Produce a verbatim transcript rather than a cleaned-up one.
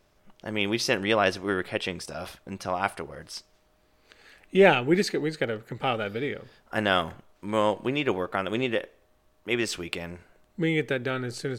I mean, we just didn't realize that we were catching stuff until afterwards. Yeah, we just, we just got to compile that video. I know. Well, we need to work on it. We need to, maybe this weekend. We can get that done as soon as